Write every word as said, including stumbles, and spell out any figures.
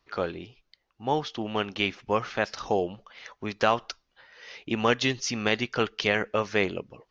Typically, most women gave birth at home without emergency medical care available.